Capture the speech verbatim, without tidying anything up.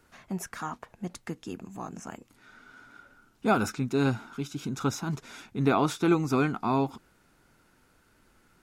ins Grab mitgegeben worden sein. Ja, das klingt äh, richtig interessant. In der Ausstellung sollen auch